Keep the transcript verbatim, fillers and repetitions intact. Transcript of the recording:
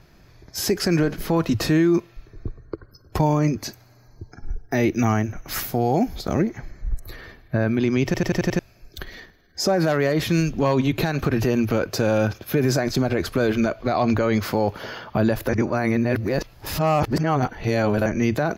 six hundred forty-two point eight nine four, sorry, uh, millimeter. Size variation, well, you can put it in, but uh, for this antimatter explosion that, that I'm going for, I left that lying in there. Yes, uh, here we don't need that.